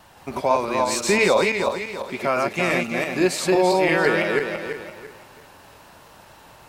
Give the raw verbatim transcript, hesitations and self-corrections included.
quality of steel, because again, this whole area